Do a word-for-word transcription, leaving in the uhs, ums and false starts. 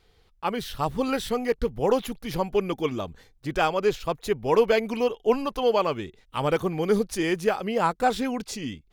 আমি সাফল্যের সঙ্গে একটা বড় চুক্তি সম্পন্ন করলাম, যেটা আমাদের সবচেয়ে বড় ব্যাঙ্কগুলোর অন্যতম বানাবে। আমার এখন মনে হচ্ছে যে আমি আকাশে উড়ছি।